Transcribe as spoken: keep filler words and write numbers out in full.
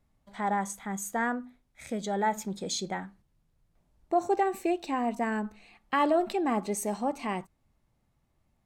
پرست هستم خجالت می کشیدم. با خودم فکر کردم الان که مدرسه ها تعطیل